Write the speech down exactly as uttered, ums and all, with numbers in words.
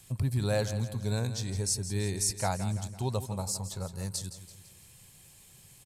um privilégio muito grande receber esse carinho de toda a Fundação Tiradentes, de